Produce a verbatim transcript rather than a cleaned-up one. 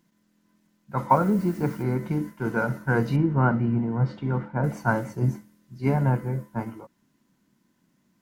The college is affiliated to the Rajiv Gandhi University of Health Sciences, Jayanagar, Bangalore.